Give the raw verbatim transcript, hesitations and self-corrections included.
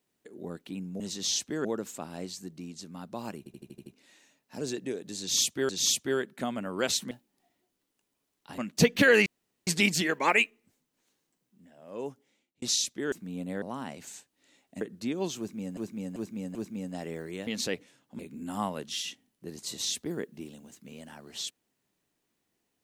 working more as the Spirit mortifies the deeds of my body. How does it do it? Does the Spirit, does the Spirit come and arrest me? I'm going to take care of these, these deeds of your body. No, His Spirit with me in area life, and it deals with me and with me and with me and with me in that area, and say, I'm going to acknowledge that it's His Spirit dealing with me, and I respect.